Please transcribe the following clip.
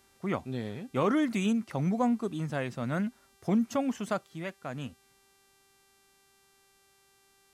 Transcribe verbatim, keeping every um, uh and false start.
고요. 네. 열흘 뒤인 경무관급 인사에서는 본총 수사 기획관이